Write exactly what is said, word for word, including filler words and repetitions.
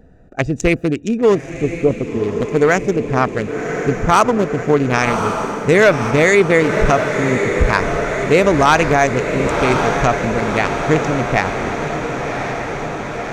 I should say for the Eagles specifically, but for the rest of the conference, the problem with the 49ers is they're a very, very tough team to tackle. They have a lot of guys that in space are tough and bring down. Christian McCaffrey.